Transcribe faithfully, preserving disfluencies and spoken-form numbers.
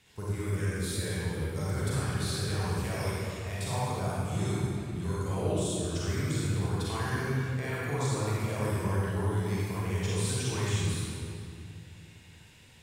When you and Ed scheduled a good time to sit down with Kelly and talk about you, your goals, your dreams, and your retirement, and of course letting Kelly learn your unique financial situations.